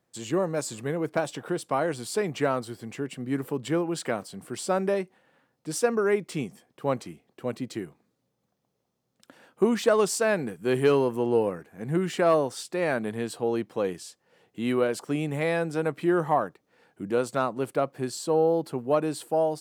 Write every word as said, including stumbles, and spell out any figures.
This is your Message Minute with Pastor Chris Byers of Saint John's Lutheran Church in beautiful Gillett, Wisconsin for Sunday, December eighteenth, twenty twenty-two. Who shall ascend the hill of the Lord, and who shall stand in his holy place? He who has clean hands and a pure heart, who does not lift up his soul to what is false,